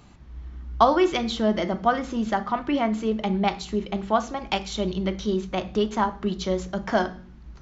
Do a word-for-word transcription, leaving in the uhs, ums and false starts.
Always ensure that the policies are comprehensive and matched with enforcement action in the case that data breaches occur.